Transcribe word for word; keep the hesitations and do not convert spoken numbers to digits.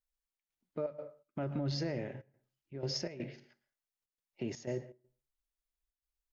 "But, mademoiselle, you're safe," he said.